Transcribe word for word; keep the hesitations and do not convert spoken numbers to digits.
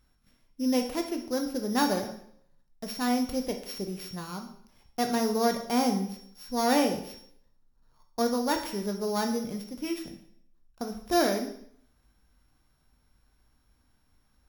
You may catch a glimpse of another, a scientific city snob, at my Lord N's soirees, or the lectures of the London Institution. Of a third,